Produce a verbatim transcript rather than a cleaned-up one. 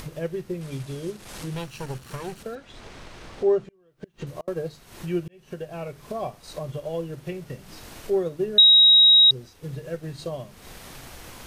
everything we do, we make sure to pray first. Or if you were a Christian artist, you would make sure to add a cross onto all your paintings, or a lyric into every song.